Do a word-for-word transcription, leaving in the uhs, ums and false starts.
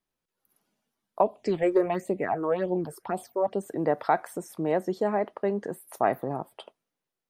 Ob die regelmäßige Erneuerung des Passwortes in der Praxis mehr Sicherheit bringt, ist zweifelhaft.